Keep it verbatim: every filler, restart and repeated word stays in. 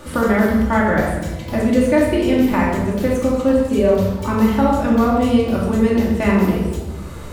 for American Progress, as we discuss the impact of the fiscal cliff deal on the health and well-being of women and families.